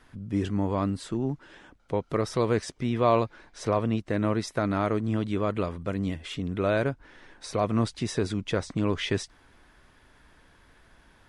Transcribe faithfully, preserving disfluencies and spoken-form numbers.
Birmovanců po proslovech zpíval slavný tenorista Národního divadla v Brně Schindler. Slavnosti se zúčastnilo šest